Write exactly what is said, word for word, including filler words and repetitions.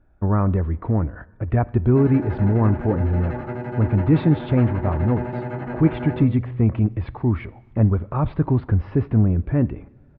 around every corner. Adaptability is more important than ever. When conditions change without notice, quick strategic thinking is crucial. And with obstacles consistently impending,